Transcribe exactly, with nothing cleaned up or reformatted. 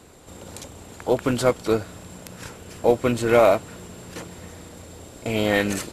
opens up the opens it up, and